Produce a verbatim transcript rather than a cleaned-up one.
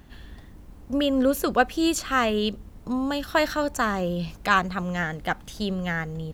มินรู้สึกว่าพี่ชัยไม่ค่อยเข้าใจการทำงานกับทีมงานนี้